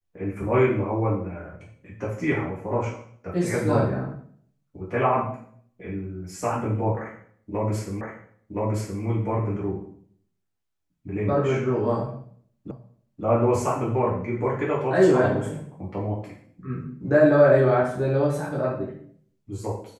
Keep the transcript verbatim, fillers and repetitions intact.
الفلاي اللي هو ال- التفتيح او الفراشه، تفتيح البار، السلاي اه. وتلعب السحب البار، اللي هو بيسموه اللي هو بيسموه البار درو باربل بالانجلش. رو اه. لا، اللي هو السحب البار، بتجيب بار كده وتقعد ايوه تسحبه ايوه ايوه. وسطك وانت موطي. مم. ده اللي هو ايوه عارفه، ده اللي هو السحب الارضي. بالظبط.